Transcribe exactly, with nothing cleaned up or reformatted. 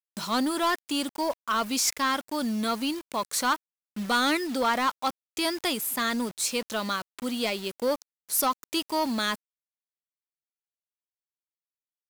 धनु र तीरको आविष्कारको नवीन पक्ष बाणद्वारा अत्यन्तै सानो क्षेत्रमा पुर्याइएको शक्तिको मात्रा